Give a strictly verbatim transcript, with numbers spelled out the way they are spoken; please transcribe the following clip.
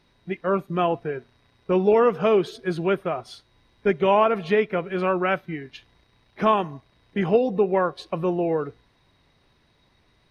the earth melted. The Lord of hosts is with us. The God of Jacob is our refuge. Come, behold the works of the Lord.